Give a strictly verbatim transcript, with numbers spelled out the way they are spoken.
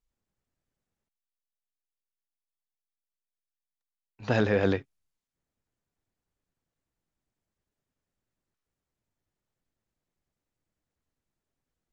Dale, dale.